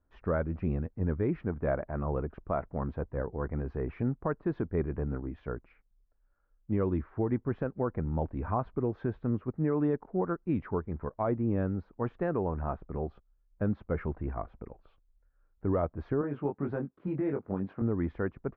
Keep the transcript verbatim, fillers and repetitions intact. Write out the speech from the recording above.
strategy, and innovation of data analytics platforms at their organization participated in the research. Nearly forty percent work in multi-hospital systems, with nearly a quarter each working for I D Ns or standalone hospitals and specialty hospitals. Throughout the series, we'll present key data points from the research, but